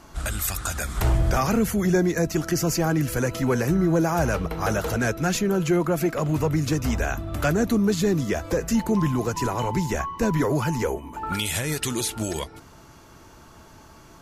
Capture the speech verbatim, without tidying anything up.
ألف قدم. تعرفوا إلى مئات القصص عن الفلك والعلم والعالم على قناة ناشيونال جيوغرافيك أبو ظبي الجديدة، قناة مجانية تأتيكم باللغة العربية. تابعوها اليوم. نهاية الأسبوع